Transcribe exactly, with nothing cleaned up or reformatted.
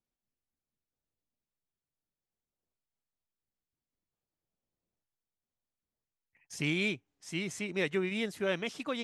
Sí, sí, sí. Mira, yo viví en Ciudad de México y